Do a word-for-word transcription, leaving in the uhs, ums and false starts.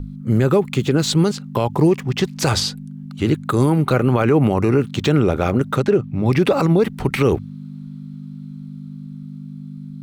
مےٚ گوٚو کچنس منٛز کاکروچ وٕچھتھ ژس ییٚلہ کٲم کرن والیو ماڈیولر کچن لگاونہٕ خٲطرٕ موجودٕ المارِ پھُٹرٲو۔